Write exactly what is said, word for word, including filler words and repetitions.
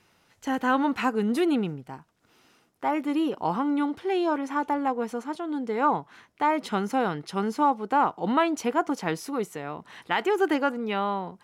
자, 다음은 박은주님입니다. 딸들이 어학용 플레이어를 사달라고 해서 사줬는데요. 딸 전서연, 전수아보다 엄마인 제가 더 잘 쓰고 있어요. 라디오도 되거든요.